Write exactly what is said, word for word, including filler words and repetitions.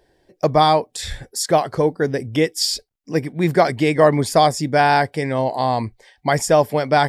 about Scott Coker that gets, like, we've got Gegard Mousasi back, you know, um, myself went back